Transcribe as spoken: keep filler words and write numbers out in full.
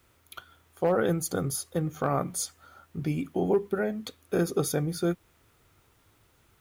For instance, in France, the overprint is a semicircle.